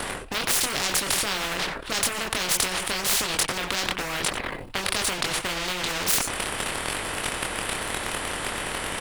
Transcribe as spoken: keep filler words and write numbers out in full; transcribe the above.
Mix the eggs with flour, flatten the paste with thin sheet on a breadboard, and cut into thin noodles.